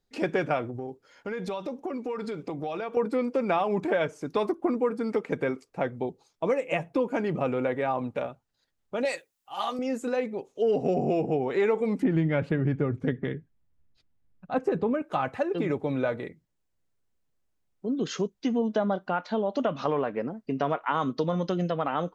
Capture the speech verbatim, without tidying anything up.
খেতে থাকবো, মানে যতক্ষণ পর্যন্ত গলা পর্যন্ত না উঠে আসছে ততক্ষণ পর্যন্ত খেতে থাকবো। আমার এতখানি ভালো লাগে আমটা, মানে আম ইজ লাইক ও হো হো হো, এরকম ফিলিং আসে ভিতর থেকে। আচ্ছা, তোমার কাঁঠাল তো কিরকম লাগে? বন্ধু, সত্যি বলতে আমার কাঁঠাল অতটা ভালো লাগে না, কিন্তু আমার আম তোমার মতো কিন্তু আমার আম